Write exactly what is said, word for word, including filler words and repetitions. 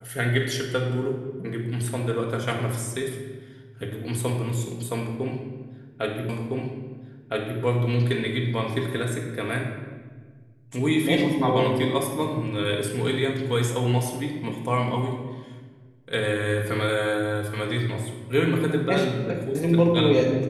في هنجيب تيشيرتات بولو، هنجيب قمصان دلوقتي عشان احنا في الصيف. هتجيب قمصان بنص وقمصان بكم. هتجيب بكم. هتجيب برضه ممكن نجيب بناطيل كلاسيك كمان. وفي ماشي. مصنع بناطيل اصلا آه، اسمه إليان، كويس أوي، مصري محترم أوي. آه، في م- في مدينة نصر، غير المكاتب بقى ماشي، اللي في وسط عايزين برضو البلد. يعني